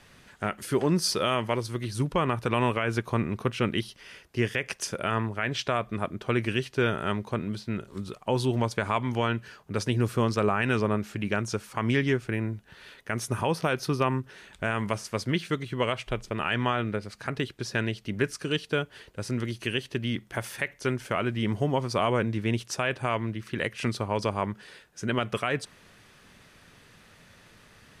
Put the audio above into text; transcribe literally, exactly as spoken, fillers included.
Ja, für uns äh, war das wirklich super. Nach der London-Reise konnten Kutsche und ich direkt ähm, reinstarten, hatten tolle Gerichte, ähm, konnten ein bisschen aussuchen, was wir haben wollen. Und das nicht nur für uns alleine, sondern für die ganze Familie, für den ganzen Haushalt zusammen. Ähm, was, was mich wirklich überrascht hat, waren einmal, und das, das kannte ich bisher nicht, die Blitzgerichte. Das sind wirklich Gerichte, die perfekt sind für alle, die im Homeoffice arbeiten, die wenig Zeit haben, die viel Action zu Hause haben. Es sind immer drei